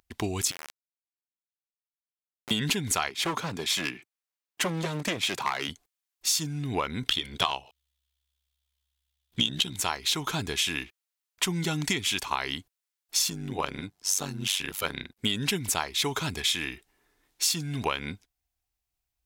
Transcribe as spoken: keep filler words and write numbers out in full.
播讲。您正在收看的是中央电视台新闻频道。您正在收看的是中央电视台新闻三十分。您正在收看的是新闻。